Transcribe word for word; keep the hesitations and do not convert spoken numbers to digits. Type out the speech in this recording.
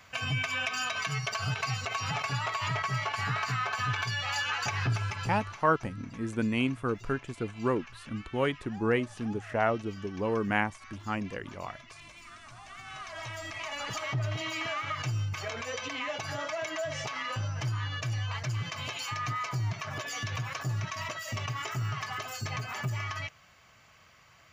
Cat harping is the name for a purchase of ropes employed to brace in the shrouds of the lower masts behind their yards.